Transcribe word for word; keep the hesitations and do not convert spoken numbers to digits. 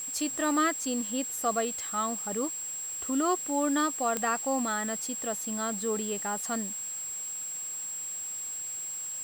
चित्रमा चिह्नित सबै ठाउँहरू ठुलो पूर्ण पर्दाको मानचित्रसँग जोडिएका छन्।